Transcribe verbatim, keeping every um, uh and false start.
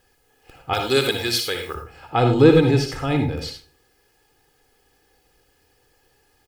I live in his favor. I live in his kindness.